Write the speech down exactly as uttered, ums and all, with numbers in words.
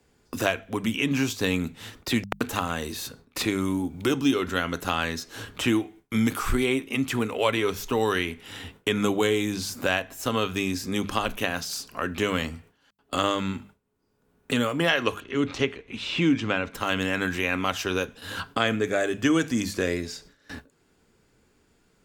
that would be interesting to dramatize, to bibliodramatize, to create into an audio story in the ways that some of these new podcasts are doing. Um, you know, I mean, I look, it would take a huge amount of time and energy. I'm not sure that I'm the guy to do it these days.